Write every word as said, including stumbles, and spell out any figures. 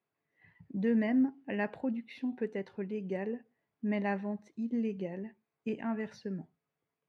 De même, la production peut être légale, mais la vente illégale, et inversement.